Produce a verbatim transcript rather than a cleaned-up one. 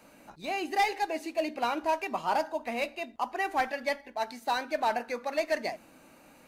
ये इजराइल का basically plan था कि भारत को कहे कि अपने फाइटर जेट पाकिस्तान के बॉर्डर के ऊपर लेकर जाए।